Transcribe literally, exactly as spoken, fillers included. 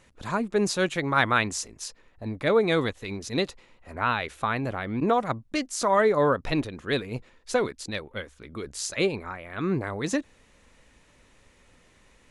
but I've been searching my mind since, and going over things in it, and I find that I'm not a bit sorry or repentant, really, so it's no earthly good saying I am, now is it?